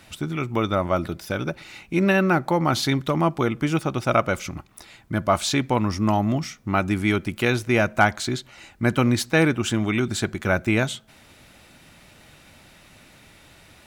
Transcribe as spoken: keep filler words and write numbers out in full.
τίτλος, μπορείτε να βάλετε ό,τι θέλετε, είναι ένα ακόμα σύμπτωμα που ελπίζω θα το θεραπεύσουμε. Με παυσίπονους νόμους, με αντιβιωτικές διατάξεις, με τον ιστέρι του Συμβουλίου της Επικρατείας,